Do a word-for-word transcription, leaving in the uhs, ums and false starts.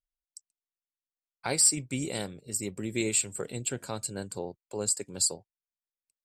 I C B M is the abbreviation for Intercontinental Ballistic Missile.